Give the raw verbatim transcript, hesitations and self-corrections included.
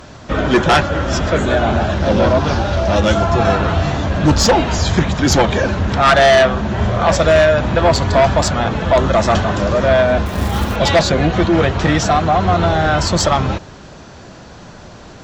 Litt her. Selvfølgelig er det. Ja, det er godt å høre. Motsatt, fryktelig svak her. Ja, det, altså det, det var så tapas som jeg aldri har sett den før. Jeg skal ikke rope ut ordet krise enda, men jeg synes de